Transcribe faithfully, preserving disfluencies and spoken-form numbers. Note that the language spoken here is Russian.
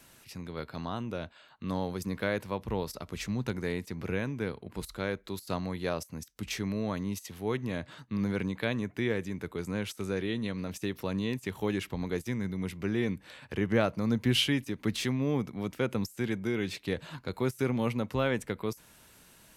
маркетинговая команда, но возникает вопрос, а почему тогда эти бренды упускают ту самую ясность? Почему они сегодня, ну, наверняка не ты один такой, знаешь, с озарением на всей планете, ходишь по магазину и думаешь, блин, ребят, ну напишите, почему вот в этом сыре дырочки, какой сыр можно плавить, какой